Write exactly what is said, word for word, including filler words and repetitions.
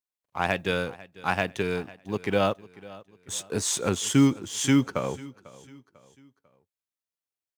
I had to I had to look it up. S- s- A su- Suco.